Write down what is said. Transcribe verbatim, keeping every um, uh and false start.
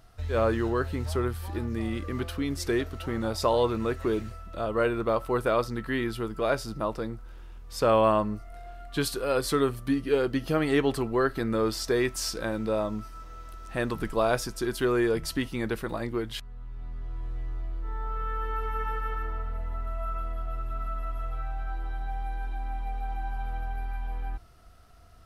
Uh, you're working sort of in the in-between state between a solid and liquid, uh, right at about four thousand degrees where the glass is melting. So um, just uh, sort of be, uh, becoming able to work in those states and um, handle the glass, it's, it's really like speaking a different language.